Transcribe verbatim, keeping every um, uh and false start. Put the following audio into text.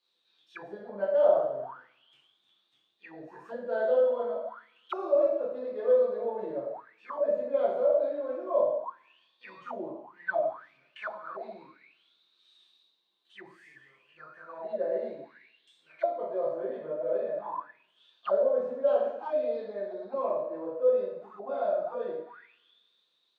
sesenta una tabla, sesenta del otro, bueno, todo esto tiene que ver donde vos vivas. Si vos me decís, mira, ¿sabes dónde vivo yo? Chuchuo, no, ahí, la terranera ahí, la capa te va a servir para otra vez, ¿no? A vos me decís, mira, yo estoy en el norte, o estoy en Tucumán, o estoy...